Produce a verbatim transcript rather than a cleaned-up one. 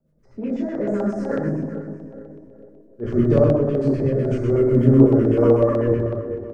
future is uncertain. If we don't participate in this work, we do what we know already.